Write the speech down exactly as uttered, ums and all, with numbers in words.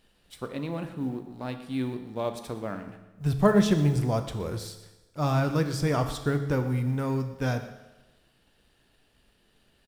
It's for anyone who, like you, loves to learn. This partnership means a lot to us. Uh, I'd like to say off script that we know that